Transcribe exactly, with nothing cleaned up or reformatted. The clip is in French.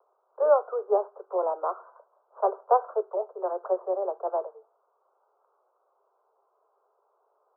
Peu enthousiaste pour la marche, Falstaff répond qu'il aurait préféré la cavalerie.